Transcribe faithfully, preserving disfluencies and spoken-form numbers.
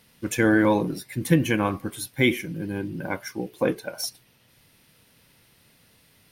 material is contingent on participation in an actual playtest.